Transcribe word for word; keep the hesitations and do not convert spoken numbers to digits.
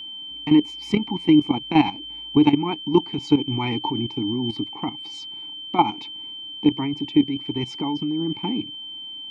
And it's simple things like that, where they might look a certain way according to the rules of Crufts, but their brains are too big for their skulls and they're in pain.